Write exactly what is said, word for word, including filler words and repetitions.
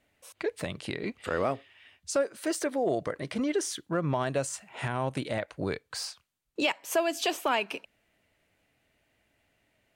Good, thank you. Very well. So first of all, Brittany, can you just remind us how the app works? Yeah, so it's just like